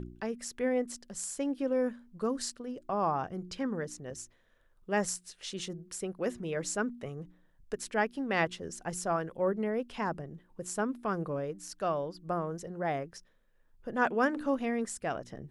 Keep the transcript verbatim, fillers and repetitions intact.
I experienced a singular, ghostly awe and timorousness, lest she should sink with me or something. But striking matches, I saw an ordinary cabin with some fungoids, skulls, bones, and rags, but not one cohering skeleton.